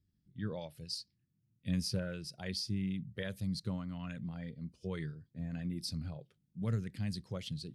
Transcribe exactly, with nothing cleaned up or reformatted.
your office and says, I see bad things going on at my employer and I need some help, what are the kinds of questions that